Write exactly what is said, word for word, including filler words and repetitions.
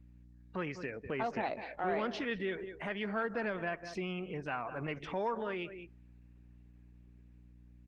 Please do, please okay. do. All we right. want you to do, have you heard that a vaccine is out? And they've totally